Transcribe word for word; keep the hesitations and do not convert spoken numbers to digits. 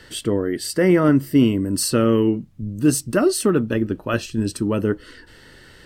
story stay on theme. And so this does sort of beg the question as to whether